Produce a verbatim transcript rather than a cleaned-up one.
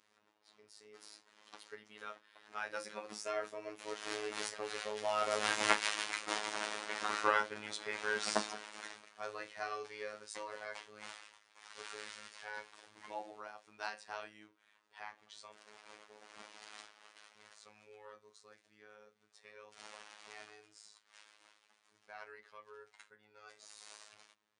As you can see, it's, it's pretty beat up. Uh, it doesn't come with the styrofoam, unfortunately. It just comes with a lot of crap and newspapers. I like how the uh, the seller actually looks like it's intact, bubble wrapped, and that's how you package something. Some more. It looks like the uh, the tail, cannons, battery cover, pretty nice.